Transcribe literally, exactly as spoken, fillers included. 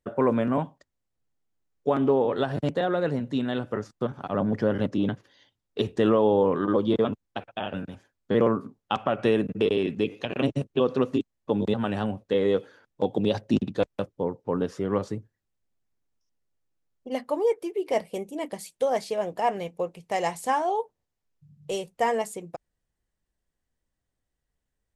por lo menos cuando la gente habla de Argentina y las personas hablan mucho de Argentina, este, lo, lo llevan a carne. Pero aparte de, de carne, ¿qué otro tipo de comidas manejan ustedes o comidas típicas, por, por decirlo así? Y las comidas típicas argentinas casi todas llevan carne, porque está el asado, eh, están las empanadas